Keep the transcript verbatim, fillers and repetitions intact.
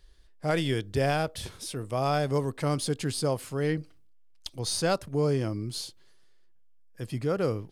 How do you adapt, survive, overcome, set yourself free? Well, Seth Williams, if you go to